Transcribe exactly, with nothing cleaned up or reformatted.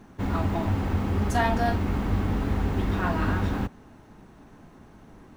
เอาพอจ้างก็มีภาระค่ะ